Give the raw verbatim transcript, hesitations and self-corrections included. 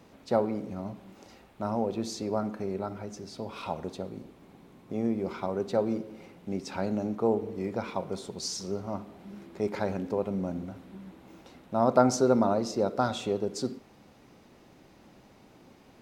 教育哦，然后我就希望可以让孩子受好的教育，因为有好的教育，你才能够有一个好的锁匙哈，可以开很多的门了。然后当时的马来西亚大学的制度。